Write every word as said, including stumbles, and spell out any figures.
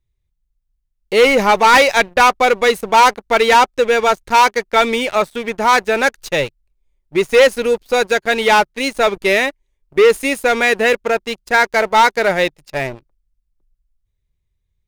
एहि हवाइ अड्डा पर बैसबाक पर्याप्त व्यवस्थाक कमी असुविधाजनक छैक, विशेष रूपसँ जखन यात्रीसभकेँ बेसी समय धरि प्रतीक्षा करबाक रहैत छनि।